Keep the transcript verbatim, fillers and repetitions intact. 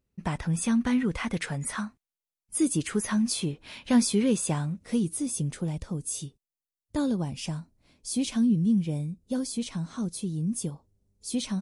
把藤箱搬入他的船舱，自己出舱去，让徐瑞祥可以自行出来透气。到了晚上，徐长宇命人邀徐长浩去饮酒，徐长